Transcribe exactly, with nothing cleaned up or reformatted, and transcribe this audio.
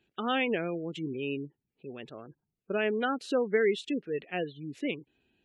"I know what you mean," he went on, "but I am not so very stupid as you think.